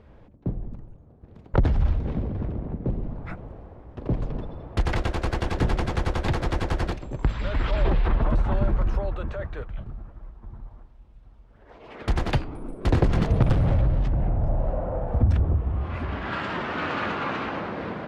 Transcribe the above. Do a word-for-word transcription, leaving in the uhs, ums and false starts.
Detected.